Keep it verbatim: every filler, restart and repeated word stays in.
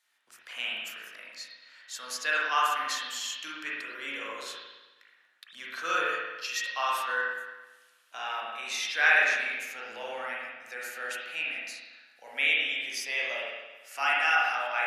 with paying for things. So instead of offering some stupid Doritos, you could just offer um, a strategy for lowering their first payment. Or maybe you could say, like, find out how I